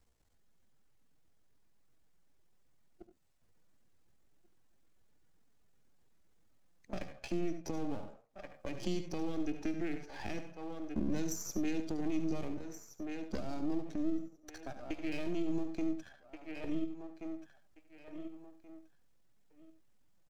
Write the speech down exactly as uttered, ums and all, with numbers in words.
أكيد طبعا، أكيد طبعا دي بتفرق في حياة ناس مية وتمانين درجة. ناس ممكن تخليك غني وممكن تخليك غريب، ممكن تخليك غريب، ممكن